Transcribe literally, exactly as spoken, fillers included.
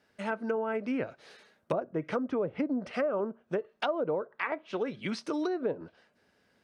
I have no idea. But they come to a hidden town that Elidor actually used to live in.